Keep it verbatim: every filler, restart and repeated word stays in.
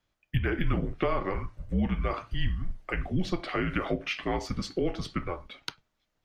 In Erinnerung daran wurde nach ihm ein großer Teil der Hauptstraße des Ortes benannt.